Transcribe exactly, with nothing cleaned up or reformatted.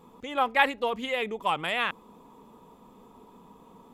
พี่ลองแก้ที่ตัวพี่เองดูก่อนไหมอะ